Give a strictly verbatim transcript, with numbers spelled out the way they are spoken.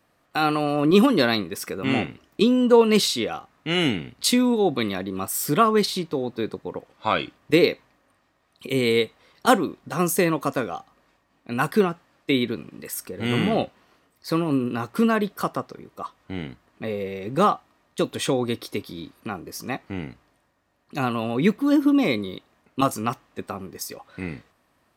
あの日本じゃないんですけども、うん、インドネシア、うん、中央部にありますスラウェシ島というところ、はい、で、えー、ある男性の方が亡くなっているんですけれども、うん、その亡くなり方というか、うんえー、がちょっと衝撃的なんですね、うん、あの行方不明にまずなってたんですよ、うん